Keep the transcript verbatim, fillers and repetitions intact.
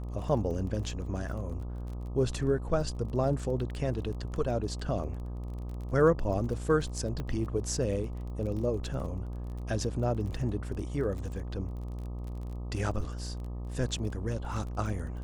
a humble invention of my own, was to request the blindfolded candidate to put out his tongue, whereupon the first centipede would say, in a low tone, as if not intended for the ear of the victim, "Diabolus, fetch me the red-hot iron."